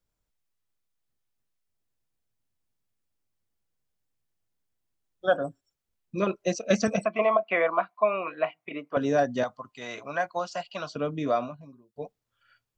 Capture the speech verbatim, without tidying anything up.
Claro. No, eso, eso, esto tiene más que ver más con la espiritualidad ya, porque una cosa es que nosotros vivamos en grupo,